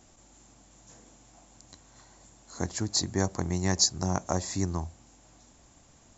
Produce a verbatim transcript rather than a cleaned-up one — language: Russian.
хочу тебя поменять на афину